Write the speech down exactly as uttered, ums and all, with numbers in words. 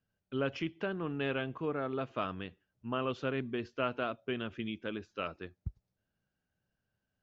La città non era ancora alla fame, ma lo sarebbe stata appena finita l'estate.